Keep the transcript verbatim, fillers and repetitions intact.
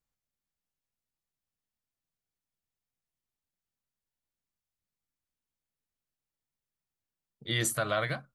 ¿Y está larga?